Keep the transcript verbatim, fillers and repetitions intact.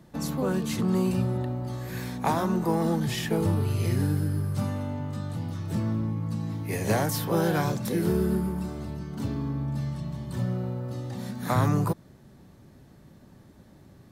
That's what you need. I'm gonna show you. Yeah, that's what I'll do. I'm gonna